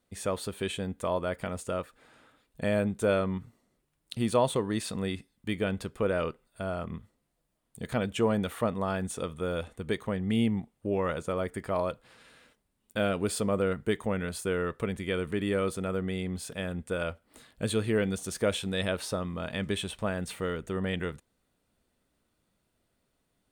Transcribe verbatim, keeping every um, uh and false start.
self-sufficient, all that kind of stuff. And um, he's also recently begun to put out, um, you know, kind of join the front lines of the, the Bitcoin meme war, as I like to call it, uh, with some other Bitcoiners. They're putting together videos and other memes. And uh, as you'll hear in this discussion, they have some uh, ambitious plans for the remainder of